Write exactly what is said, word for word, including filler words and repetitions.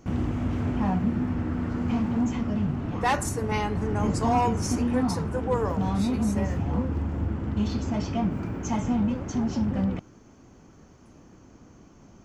That's the man who knows all the secrets of the world, she said. 이십사 시간 자살 및 정신건강